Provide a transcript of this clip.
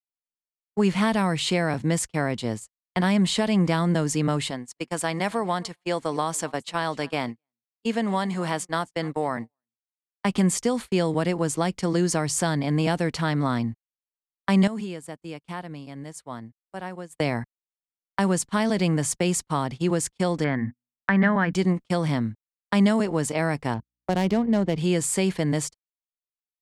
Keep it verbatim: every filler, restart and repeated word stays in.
We've had our share of miscarriages, and I am shutting down those emotions because I never want to feel the loss of a child again, even one who has not been born. I can still feel what it was like to lose our son in the other timeline. I know he is at the academy in this one, but I was there. I was piloting the space pod he was killed in. I know I didn't kill him. I know it was Erica, but I don't know that he is safe in this